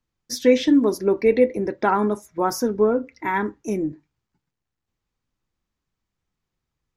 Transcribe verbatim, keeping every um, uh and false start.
The station was located in the town of Wasserburg am Inn.